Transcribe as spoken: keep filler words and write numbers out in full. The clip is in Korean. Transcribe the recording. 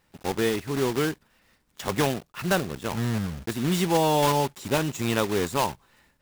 법의 효력을 적용한다는 거죠. 음. 그래서 임시보호 기간 중이라고 해서